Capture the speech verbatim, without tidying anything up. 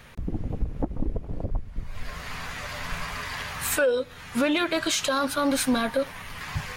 Phil, will you take a stance on this matter?